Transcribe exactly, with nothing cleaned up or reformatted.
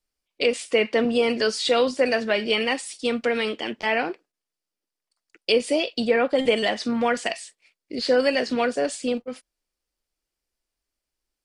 Este, también los shows de las ballenas siempre me encantaron. Ese, y yo creo que el de las morsas. El show de las morsas siempre